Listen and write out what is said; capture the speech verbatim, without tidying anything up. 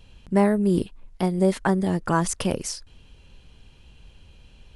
Marry me and live under a glass case.